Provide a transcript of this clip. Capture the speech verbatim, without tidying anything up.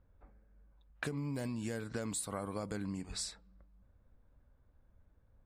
Кімнен ярдәм сорарга белмибез.